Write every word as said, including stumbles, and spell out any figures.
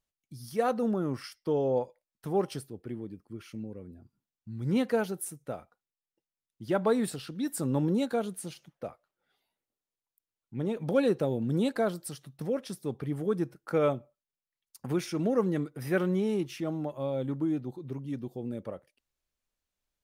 Я думаю, что творчество приводит к высшим уровням. Мне кажется так. Я боюсь ошибиться, но мне кажется, что так. Мне, более того, мне кажется, что творчество приводит к высшим уровням вернее, чем э, любые дух, другие духовные практики.